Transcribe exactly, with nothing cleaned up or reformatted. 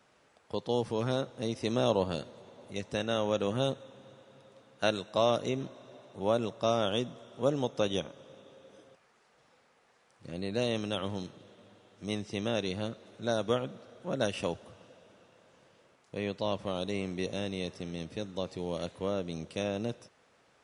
قطوفها أي ثمارها يتناولها القائم والقاعد والمضطجع، يعني لا يمنعهم من ثمارها لا بعد ولا شوك. فيطاف عليهم بآنية من فضة وأكواب كانت